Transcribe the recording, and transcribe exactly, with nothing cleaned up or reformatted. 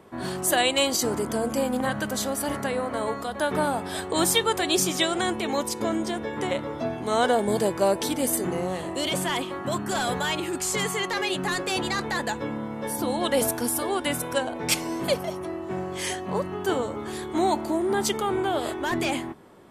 最年少で探偵になったと称されたようなお方がお仕事に私情なんて持ち込んじゃって、まだまだガキですね。うるさい。僕はお前に復讐するために探偵になったんだ。そうですかそうですかおっと、もうこんな時間だ。待て、